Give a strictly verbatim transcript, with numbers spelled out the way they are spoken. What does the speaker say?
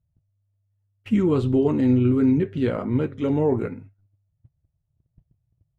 Pugh was born in Llwynnipa, mid Glamorgan.